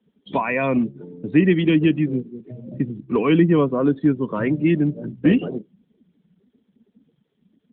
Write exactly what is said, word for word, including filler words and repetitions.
Bayern. Da seht ihr wieder hier dieses, dieses bläuliche, was alles hier so reingeht ins Gesicht.